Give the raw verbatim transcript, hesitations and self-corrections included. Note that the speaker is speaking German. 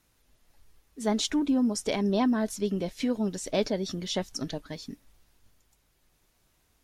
Sein Studium musste er mehrmals wegen der Führung des elterlichen Geschäfts unterbrechen.